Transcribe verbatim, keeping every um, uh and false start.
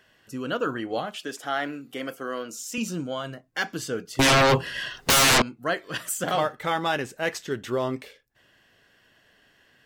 do another rewatch, this time Game of Thrones Season one, Episode two. Um, right, so... Car- Carmine is extra drunk.